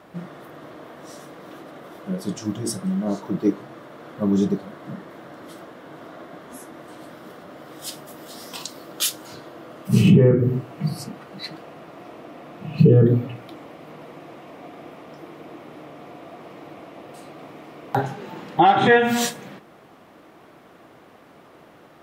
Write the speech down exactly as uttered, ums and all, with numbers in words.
ऐसे झूठे सपने ना आप खुद देखो और मुझे दिखाओ। Share share action.